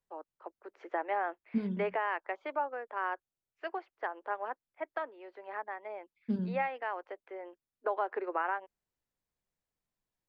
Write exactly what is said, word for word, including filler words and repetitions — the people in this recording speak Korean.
더 덧붙이자면 음. 내가 아까 십억을 다 쓰고 싶지 않다고 하, 했던 이유 중에 하나는 이 음. 아이가 어쨌든 너가 그리고 말한